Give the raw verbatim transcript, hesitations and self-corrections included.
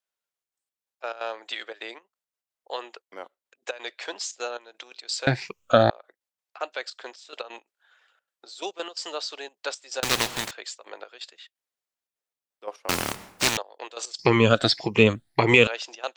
ähm, dir überlegen und ja. deine Künste, deine Do-it-yourself äh, Handwerkskünste dann so benutzen, dass du den, das Design dann noch hinkriegst am Ende, richtig? Doch schon. Genau, und das ist bei mir halt das Problem. Bei mir reichen die Hand,